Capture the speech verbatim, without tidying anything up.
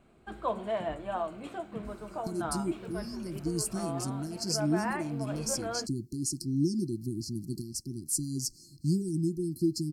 The deep all of these things and not just limiting the message to a basic limited version of the gospel that says, you are a newborn creature